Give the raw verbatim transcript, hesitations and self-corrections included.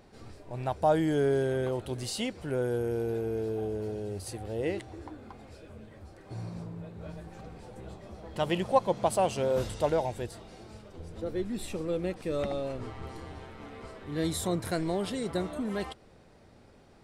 On n'a pas eu euh, autodisciple, euh, c'est vrai. Tu avais lu quoi comme passage euh, tout à l'heure en fait? J'avais lu sur le mec, euh, ils sont en train de manger et d'un coup le mec